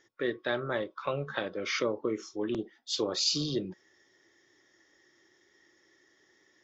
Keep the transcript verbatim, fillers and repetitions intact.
被丹麦慷慨的社会福利所吸引。